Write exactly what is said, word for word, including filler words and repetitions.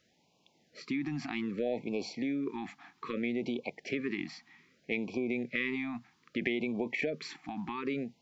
Students are involved in a slew of community activities, including annual debating workshops for budding